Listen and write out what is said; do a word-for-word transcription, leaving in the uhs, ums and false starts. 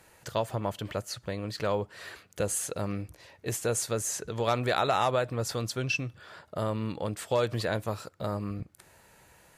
drauf haben, auf den Platz zu bringen. Und ich glaube, das ähm, ist das, was woran wir alle arbeiten, was wir uns wünschen. Ähm, und freut mich einfach, ähm,